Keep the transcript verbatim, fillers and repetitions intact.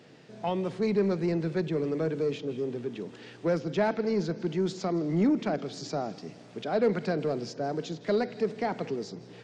on the freedom of the individual and the motivation of the individual. Whereas the Japanese have produced some new type of society, which I don't pretend to understand, which is collective capitalism.